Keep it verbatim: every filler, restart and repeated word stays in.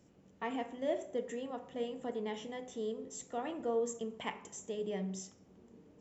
I have lived the dream of playing for the national team scoring goals in packed stadiums